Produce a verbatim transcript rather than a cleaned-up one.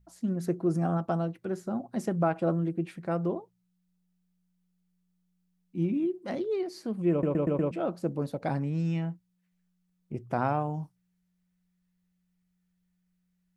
Assim, você cozinha ela na panela de pressão, aí você bate ela no liquidificador e é isso, virou virou- virou- virou jogo. Você põe sua carninha e tal.